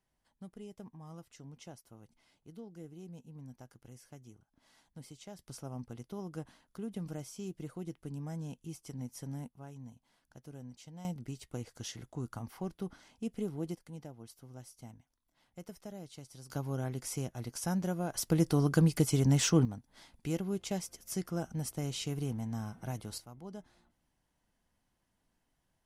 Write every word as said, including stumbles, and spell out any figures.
но при этом мало в чем участвовать, и долгое время именно так и происходило. Но сейчас, по словам политолога, к людям в России приходит понимание истинной цены войны, которая начинает бить по их кошельку и комфорту и приводит к недовольству властями. Это вторая часть разговора Алексея Александрова с политологом Екатериной Шульман. Первую часть цикла «Настоящее время» на Радио Свобода